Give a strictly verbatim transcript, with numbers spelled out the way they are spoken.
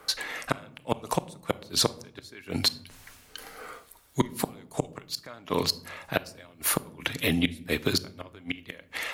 and on the consequences of their decisions. We follow corporate scandals as they unfold in newspapers and other media,